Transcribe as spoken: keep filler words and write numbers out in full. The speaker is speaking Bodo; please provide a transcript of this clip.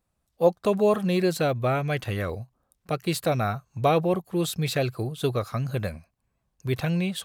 अक्ट'बर नैरोजा बा मायथाइयाव, पाकिस्तानआ बाबर क्रूज मिसाइलखौ जौगाखां होदों, बिथांनि